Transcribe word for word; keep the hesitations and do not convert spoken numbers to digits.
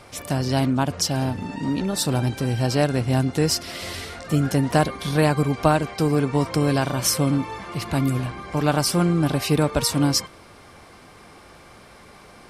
Está ya en marcha, y no solamente desde ayer, desde antes, de intentar reagrupar todo el voto de la razón española. Por la razón me refiero a personas